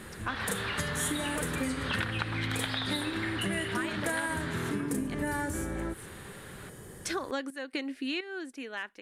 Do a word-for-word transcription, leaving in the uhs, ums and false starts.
Don't look so confused, he laughed.